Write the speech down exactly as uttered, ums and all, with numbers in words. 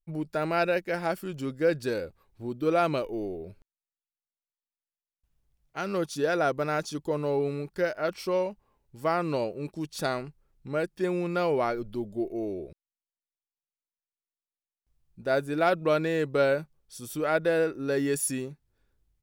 bu tame aɖeke hafi dzo ge dze ʋudo la me o. Ano tsi elabena tsikɔ nɔ wo ŋu, ke etrɔ va nɔ ŋku tsam, mete ŋu ne wòado go o. Dadzi la gblɔ nɛ be susu aɖe le ye si.